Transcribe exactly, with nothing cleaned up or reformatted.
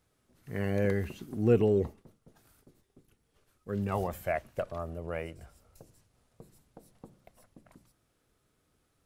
There's little or no effect on the rate.